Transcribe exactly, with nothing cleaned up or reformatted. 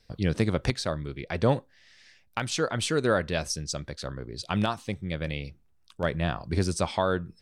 You know, think of a Pixar movie. I don't, I'm sure, I'm sure there are deaths in some Pixar movies. I'm not thinking of any right now because it's a hard,